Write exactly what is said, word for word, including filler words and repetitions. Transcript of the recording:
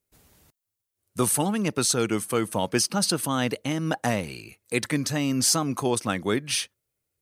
The following episode of Fofop is classified M A. It contains some coarse language,